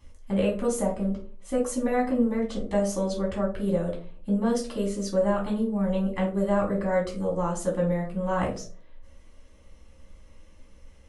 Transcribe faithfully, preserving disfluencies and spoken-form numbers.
On April second, six American merchant vessels were torpedoed, in most cases without any warning and without regard to the loss of American lives.